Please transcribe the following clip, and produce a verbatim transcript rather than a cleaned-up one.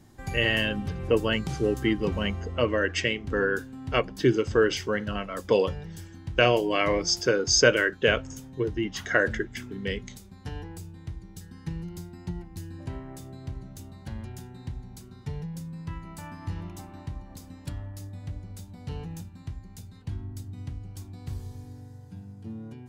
and the length will be the length of our chamber up to the first ring on our bullet. That'll allow us to set our depth with each cartridge we make.